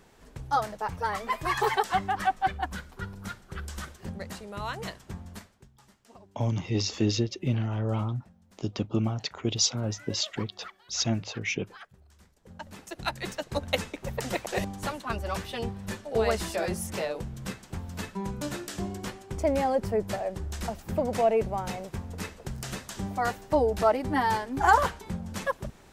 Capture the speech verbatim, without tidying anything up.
Oh, in the back line. Richie Mo'unga. On his visit in Iran, the diplomat criticized the strict censorship. Totally. Sometimes an option always shows skill. Taniela Tupou, a full-bodied wine. For a full-bodied man. Ah!